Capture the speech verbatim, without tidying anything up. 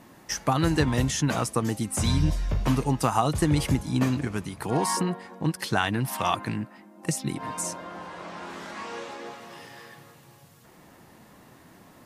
spannende Menschen aus der Medizin und unterhalte mich mit ihnen über die großen und kleinen Fragen des Lebens.